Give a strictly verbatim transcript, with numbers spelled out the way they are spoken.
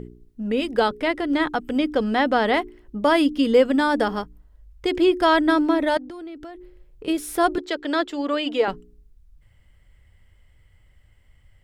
में गाह्कै कन्नै अपने कम्मै बारै ब्हाई किले बनाऽ दा हा ते फ्ही करारनामा रद्द होने पर एह् सब चकनाचूर होई गेआ।